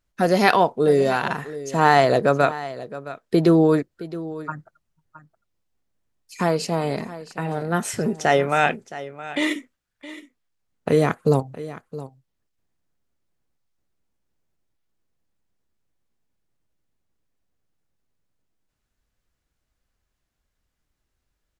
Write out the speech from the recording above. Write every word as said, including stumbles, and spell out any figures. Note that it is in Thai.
เขาจะให้ออกเรือใช่แล้วก็แบบไปดูใช่ใช่อ่ะอันนั้นน่าสนใจมากเราอยากลอง